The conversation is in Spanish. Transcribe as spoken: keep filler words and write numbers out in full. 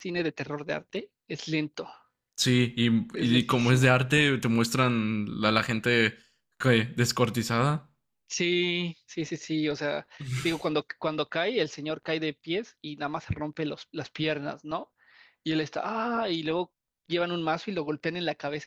cine de terror de arte es lento. Sí, y, Es y como es de lentísimo. arte, te muestran a la gente ¿qué? Descortizada. Sí, sí, sí, sí. O sea, digo, cuando, cuando cae, el señor cae de pies y nada más se rompe los, las piernas, ¿no? Y él está, ah, y luego llevan un mazo y lo golpean en la cabeza.